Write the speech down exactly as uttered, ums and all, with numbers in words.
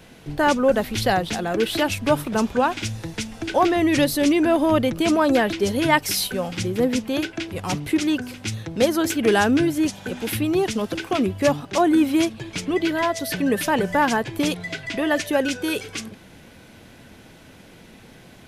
Tableau d'affichage à la recherche d'offres d'emploi. Au menu de ce numéro, des témoignages, des réactions des invités et en public, mais aussi de la musique. Et pour finir, notre chroniqueur Olivier nous dira tout ce qu'il ne fallait pas rater de l'actualité.